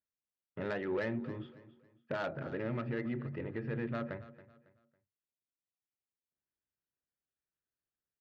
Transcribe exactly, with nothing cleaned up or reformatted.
en la Juventus. O sea, ha tenido demasiados equipos, tiene que ser Zlatan.